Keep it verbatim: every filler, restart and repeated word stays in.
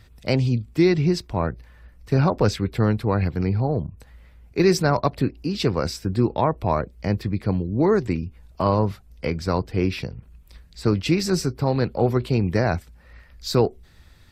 and He did His part to help us return to our heavenly home. It is now up to each of us to do our part and to become worthy of exaltation. So Jesus' atonement overcame death. So